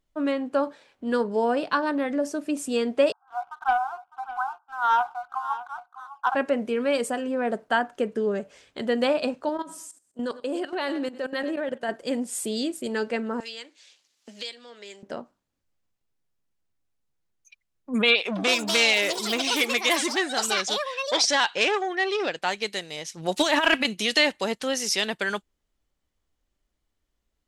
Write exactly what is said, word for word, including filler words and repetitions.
momento no voy a ganar lo suficiente, arrepentirme de esa libertad que tuve. ¿Entendés? Es como, s- no es realmente una libertad en sí, sino que más bien del momento. Me, me, me, me, me quedé así pensando eso. O sea, es una libertad que tenés. Vos podés arrepentirte después de tus decisiones, pero no